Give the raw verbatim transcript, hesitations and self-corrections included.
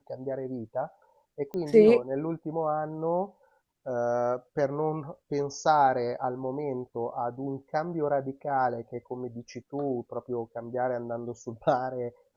cambiare vita, e quindi sì. io nell'ultimo anno, eh, per non pensare al momento ad un cambio radicale che, come dici tu, proprio cambiare andando sul mare